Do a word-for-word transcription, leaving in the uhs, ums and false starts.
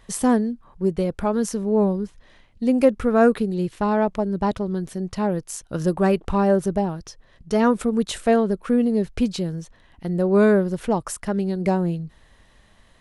The sun, with their promise of warmth, lingered provokingly far up on the battlements and turrets of the great piles about, down from which fell the crooning of pigeons and the whir of the flocks coming and going.